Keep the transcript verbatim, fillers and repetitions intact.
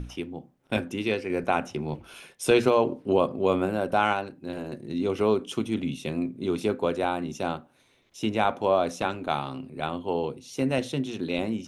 题目，的确是个大题目。所以说我我们呢，当然，嗯、呃，有时候出去旅行，有些国家，你像新加坡、香港，然后现在甚至连一